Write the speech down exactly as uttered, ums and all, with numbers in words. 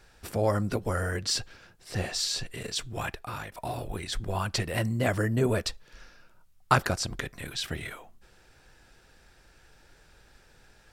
formed the words, "This is what I've always wanted and never knew it." I've got some good news for you.